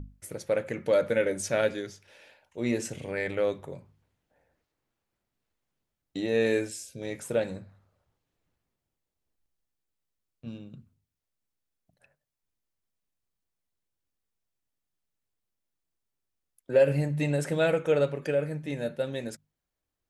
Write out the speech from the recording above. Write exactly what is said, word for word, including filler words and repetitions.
extras para que él pueda tener ensayos. Uy, es re loco. Y es muy extraño. Mm. La Argentina es que me recuerda porque la Argentina también es.